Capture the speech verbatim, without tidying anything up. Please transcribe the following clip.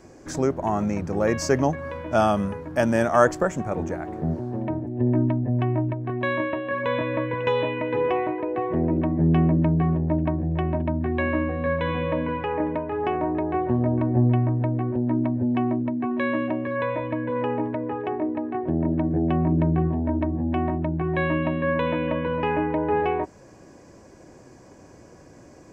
Loop on the delayed signal, um, and then our expression pedal jack.